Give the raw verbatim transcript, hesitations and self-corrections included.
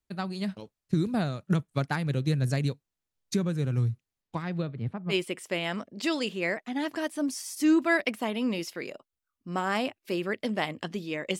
Tao nghĩ nhá, thứ mà đập vào tai mày đầu tiên là giai điệu, chưa bao giờ là lời. Có ai vừa phải nhảy phát vào. Basics fam, Julie here, and I've got some super exciting news for you. My favorite event of the year is